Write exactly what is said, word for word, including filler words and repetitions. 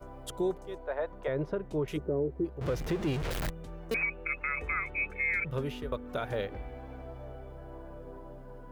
Scope के तहत cancer कोशिकाओं की उपस्थिति भविष्यवक्ता है।